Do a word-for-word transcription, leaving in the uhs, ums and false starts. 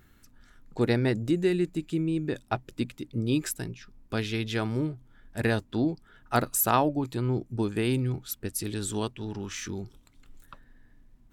kuriame didelė tikimybė aptikti nykstančių, pažeidžiamų, retų ar saugotinų buveinių specializuotų rūšių.